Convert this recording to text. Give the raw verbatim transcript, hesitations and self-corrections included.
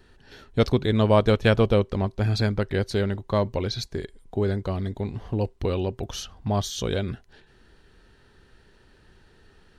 jotkut innovaatiot jää toteuttamatta ihan sen takia, että se ei ole niin kuin kaupallisesti kuitenkaan niin kuin loppujen lopuksi massojen